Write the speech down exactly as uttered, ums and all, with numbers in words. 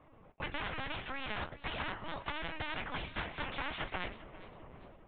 Without any freedom, the app will automatically set some cache effects.